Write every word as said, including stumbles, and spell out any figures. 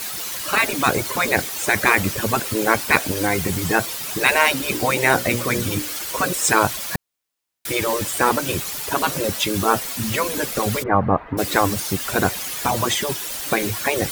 ꯍꯥꯏꯔꯤꯕ ꯑꯩꯈꯣꯏꯅ ꯁꯔꯀꯥꯔꯒꯤ ꯊꯕꯛ ꯉꯥꯛꯇ ꯉꯥꯏꯗꯕꯤꯗ ꯂꯅꯥꯏꯒꯤ ꯑꯣꯏꯅ ꯑꯩꯈꯣꯏꯒꯤ ꯈꯨꯠ ꯁꯥ ꯐꯤꯔꯣꯜ ꯁꯥꯕꯒꯤ ꯊꯕꯛꯅꯆꯤꯡꯕ ꯌꯨꯝꯗ ꯇꯧꯕ ꯌꯥꯕ ꯃꯆꯥ ꯃꯁꯨ ꯈꯔ ꯇꯧꯕꯁꯨ ꯐꯩ ꯍꯥꯏꯅ